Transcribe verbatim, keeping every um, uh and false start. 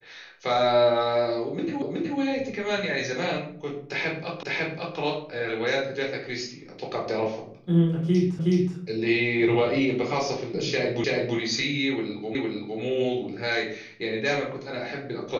ف ومن هو من هواياتي كمان، يعني زمان كنت أحب أحب أقرأ آه، روايات أجاثا كريستي، أتوقع بتعرفها. أمم، أكيد أكيد. اللي هي روائية، بخاصة في الأشياء البوليسية والغموض والغموض والهاي. يعني دائما كنت أنا أحب أقرأ